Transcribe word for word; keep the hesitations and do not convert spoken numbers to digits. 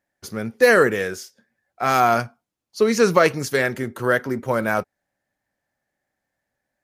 There it is. Uh, so he says Vikings fan can correctly point out